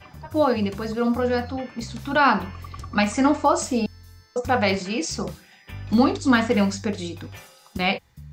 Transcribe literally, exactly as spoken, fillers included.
foi, depois virou um projeto estruturado. Mas se não fosse através disso, muitos mais teriam se perdido, né?